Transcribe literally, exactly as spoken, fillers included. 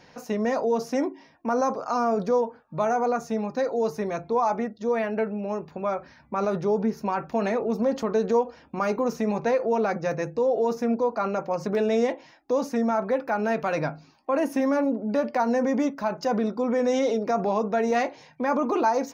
SIM है वो SIM मतलब जो बड़ा वाला सिम होता है वो सिम है। तो अभी जो एंड्रॉइड मतलब जो भी स्मार्टफोन है उसमें छोटे जो माइक्रो सिम होता है वो लग जाते हैं, तो वो सिम को करना पॉसिबल नहीं है, तो सिम अपग्रेड करना ही पड़ेगा। और ये सिम अपडेट करने में भी खर्चा बिल्कुल भी नहीं है, इनका बहुत बढ़िया है। मैं आपको लाइव